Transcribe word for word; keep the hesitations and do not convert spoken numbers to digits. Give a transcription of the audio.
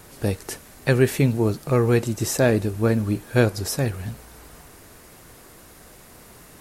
But everything was already decided when we heard the siren.